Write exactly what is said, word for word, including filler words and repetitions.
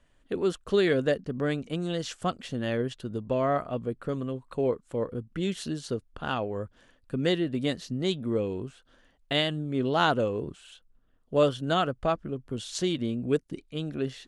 It was clear that to bring English functionaries to the bar of a criminal court for abuses of power committed against Negroes and mulattoes was not a popular proceeding with the English